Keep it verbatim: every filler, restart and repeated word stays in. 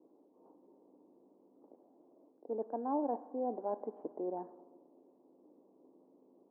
телеканал россия двадцать четыре.